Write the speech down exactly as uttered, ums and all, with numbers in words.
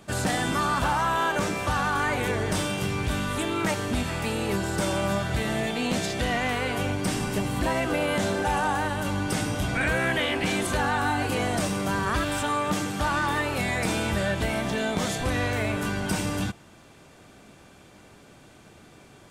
Set my heart on fire. You make me feel so good each day. The flaming love, burning desire. My heart's on fire in a dangerous way.